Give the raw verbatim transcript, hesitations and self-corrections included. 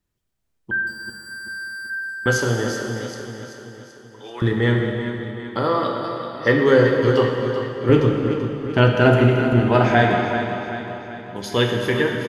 مثلا يا قول مية. اه حلوة. رضا. رضا. تلات آلاف جنيه ولا حاجة. وصلت الفكرة.